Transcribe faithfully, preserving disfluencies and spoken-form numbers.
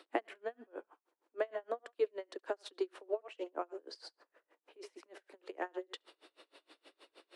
And remember, men are not given into custody for watching others, he significantly added.